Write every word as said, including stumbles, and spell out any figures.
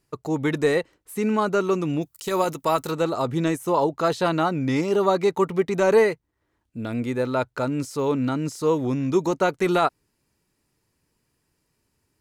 ಕ್ಕೂ ಬಿಡ್ದೇ ಸಿನ್ಮಾದಲ್ಲೊಂದ್ ಮುಖ್ಯವಾದ್ ಪಾತ್ರದಲ್ ಅಭಿನಯ್ಸೋ ಅವ್ಕಾಶನ ನೇರವಾಗೇ ಕೊಟ್ಬಿಟಿದಾರೆ! ನಂಗಿದೆಲ್ಲ ಕನ್ಸೋ ನನ್ಸೋ ಒಂದೂ ಗೊತ್ತಾಗ್ತಿಲ್ಲ.